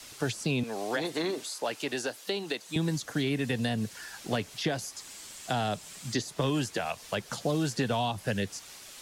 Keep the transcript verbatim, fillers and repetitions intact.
foreseen refuse. Mm-hmm. Like it is a thing that humans created and then like just uh, disposed of, like closed it off, and it's